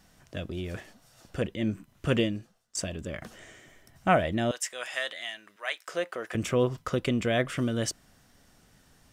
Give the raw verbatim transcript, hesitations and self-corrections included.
that we uh, put in put inside of there. All right, now let's go ahead and right click or control click and drag from this